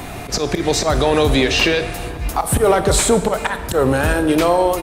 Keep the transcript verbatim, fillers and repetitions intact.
So people start going over your shit. I feel like a super actor, man, you know?